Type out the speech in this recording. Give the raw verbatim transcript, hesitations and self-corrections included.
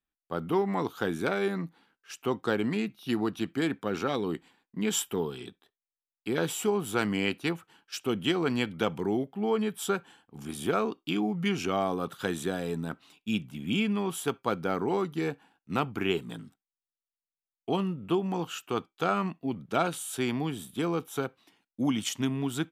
Подумал хозяин, что кормить его теперь, пожалуй, не стоит. И осел, заметив, что дело не к добру клонится, взял и убежал от хозяина и двинулся по дороге на Бремен. Он думал, что там удастся ему сделаться уличным музыкантом.